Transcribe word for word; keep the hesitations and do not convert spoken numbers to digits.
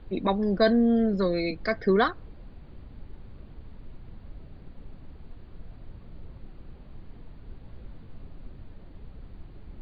bị bong gân rồi các thứ lắm.